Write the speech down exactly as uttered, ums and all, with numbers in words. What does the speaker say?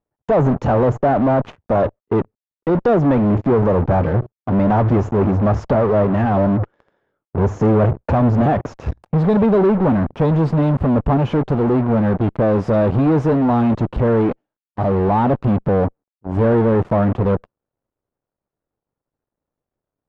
doesn't tell us that much, but it it does make me feel a little better. I mean, obviously he's must start right now, and we'll see what comes next. He's going to be the league winner. Change his name from the Punisher to the league winner because uh, he is in line to carry a lot of people very, very far into their